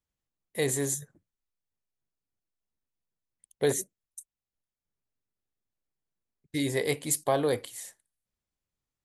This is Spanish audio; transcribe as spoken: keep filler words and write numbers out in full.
Ese es, pues, si dice X palo X.